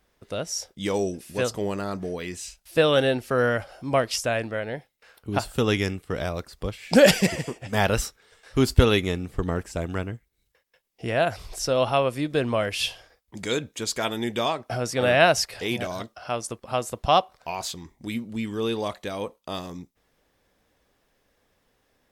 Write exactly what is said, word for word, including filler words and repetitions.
with us. Yo, what's Fill, going on, boys? Filling in for Mark Steinbrenner. Who's huh. filling in for Alex Bush? Mattis. Who's filling in for Mark Steinbrenner? Yeah. So how have you been, Marsh? Good. Just got a new dog. I was going to uh, ask. A dog. How's the How's the pup? Awesome. We we really lucked out. Um,